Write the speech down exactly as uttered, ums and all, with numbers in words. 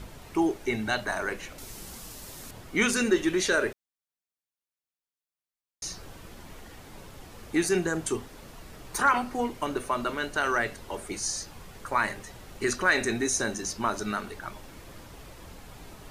to in that direction. Using the judiciary, using them to trample on the fundamental right of his client. His client in this sense is Mazi Nnamdi Kanu.